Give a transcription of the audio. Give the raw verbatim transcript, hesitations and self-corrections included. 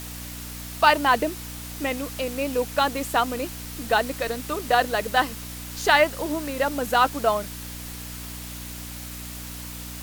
ਪਰ ਮੈਡਮ, ਮੈਨੂੰ ਇੰਨੇ ਲੋਕਾਂ ਦੇ ਸਾਹਮਣੇ ਗੱਲ ਕਰਨ ਤੋਂ ਡਰ ਲੱਗਦਾ ਹੈ। ਸ਼ਾਇਦ ਉਹ ਮੇਰਾ ਮਜ਼ਾਕ ਉਡਾਉਣ।